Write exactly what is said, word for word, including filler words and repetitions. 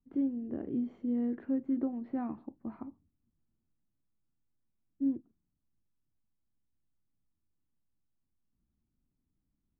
近的一些科技动向，好不好？嗯。